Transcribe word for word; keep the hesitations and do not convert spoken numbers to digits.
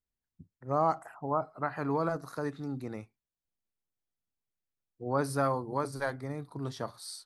راح و... راح الولد خد اتنين جنيه، ووزع وزع الجنيه لكل شخص.